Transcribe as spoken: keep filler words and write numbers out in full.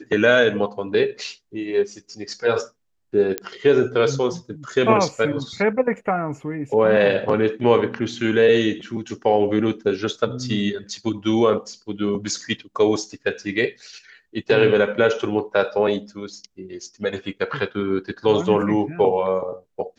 Et là, elle m'entendait. Et euh, c'est une expérience euh, très intéressante. C'était une très bonne Ah, c'est une expérience. très belle expérience, oui, c'est pas mal. Ouais, honnêtement, avec le soleil et tout, tu pars en vélo, tu as juste un petit, un petit pot d'eau, un petit pot de biscuit au cas où si t'es fatigué. Et tu arrives à la plage, tout le monde t'attend et tout. C'était c'était magnifique. Après, tu te lances dans Magnifique, l'eau hein. pour, euh, pour